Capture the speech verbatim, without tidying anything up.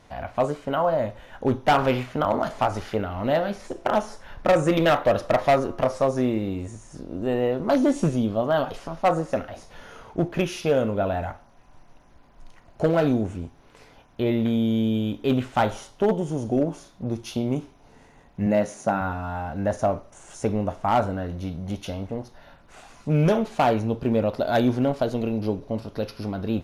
Era fase final é oitava de final, não é fase final, né? Mas para as eliminatórias, para fase, as fases é, mais decisivas, né? Mais fases finais. O Cristiano, galera, com a Juve, ele ele faz todos os gols do time nessa nessa segunda fase, né? De, de Champions. Não faz no primeiro, a Juve não faz um grande jogo contra o Atlético de Madrid,